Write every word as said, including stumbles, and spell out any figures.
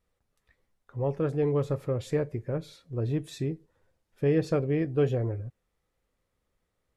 Com altres llengües afroasiàtiques, l'egipci feia servir dos gèneres.